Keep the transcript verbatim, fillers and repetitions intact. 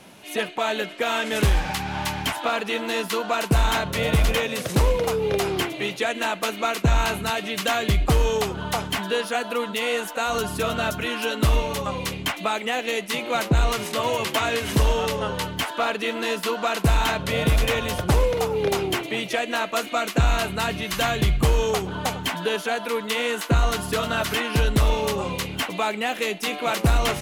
Всех палят камеры, спортивные суппорта перегрелись. Печать на паспорта, значит далеко. Дышать труднее стало, все напряжено. В огнях этих кварталов снова повезло. Спортивные суппорта перегрелись. Печать на паспорта, значит далеко. Дышать труднее стало, все напряжено. В огнях этих кварталов